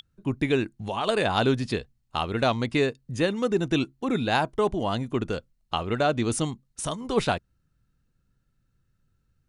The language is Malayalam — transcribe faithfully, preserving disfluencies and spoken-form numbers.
കുട്ടികൾ വളരെ ആലോചിച്ച് അവരുടെ അമ്മയ്ക്ക് ജന്മദിനത്തിൽ ഒരു ലാപ്ടോപ്പ് വാങ്ങിക്കൊടുത്ത് അവരുടെ ആ ദിവസം സന്തോഷാക്കി.